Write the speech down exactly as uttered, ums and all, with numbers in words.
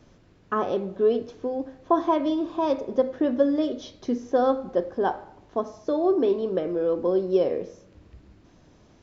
I am grateful for having had the privilege to serve the club for so many memorable years